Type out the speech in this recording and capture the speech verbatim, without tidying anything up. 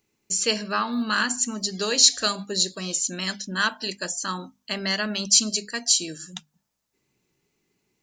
Reservar um máximo de dois campos de conhecimento na aplicação é meramente indicativo.